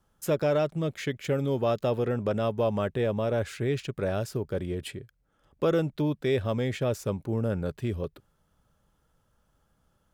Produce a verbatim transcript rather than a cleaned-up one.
સકારાત્મક શિક્ષણનું વાતાવરણ બનાવવા માટે અમારા શ્રેષ્ઠ પ્રયાસો કરીએ છીએ, પરંતુ તે હંમેશા સંપૂર્ણ નથી હોતું.